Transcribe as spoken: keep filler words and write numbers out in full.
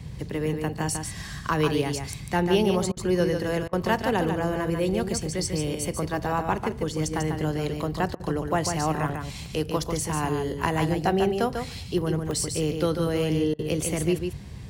se prevén tantas averías. También hemos incluido dentro del contrato el alumbrado navideño, que siempre se, se contrataba aparte, pues ya está dentro del contrato, con lo cual se ahorran eh, costes al, al ayuntamiento y bueno, pues eh, todo el, el servicio